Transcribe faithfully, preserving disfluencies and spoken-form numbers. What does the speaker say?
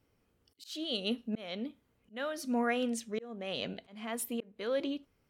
She, Min, knows Moraine's real name and has the ability